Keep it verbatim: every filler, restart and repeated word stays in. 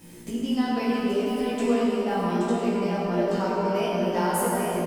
ದಿನ ಬೆಳಿಗ್ಗೆ ಫ್ರಿಡ್ಜ್ ಒಳಗಿಂದ ಮಂಜುಗೆಡ್ಡೆ ಹೊರಗೆ ಹಾಕೋದೇ ಒಂದು ಆಸೆ.